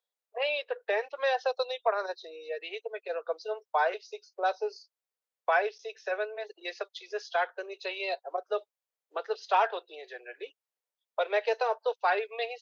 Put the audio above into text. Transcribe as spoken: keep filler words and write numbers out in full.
नहीं तो टेंथ में ऐसा तो नहीं पढ़ाना चाहिए यार, यही तो मैं कह रहा हूँ, कम से कम five six classes, five six seven में ये सब चीजें स्टार्ट करनी चाहिए, मतलब मतलब स्टार्ट होती हैं जनरली, पर मैं कहता हूँ अब तो फाइव में ही